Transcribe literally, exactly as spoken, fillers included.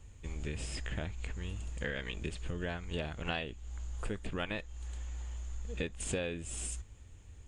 in this crack me, or I mean this program, yeah, when I click to run it, it says